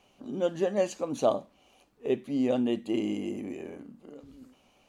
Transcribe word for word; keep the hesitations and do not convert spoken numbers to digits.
notre jeunesse comme ça. Et puis on était... Euh,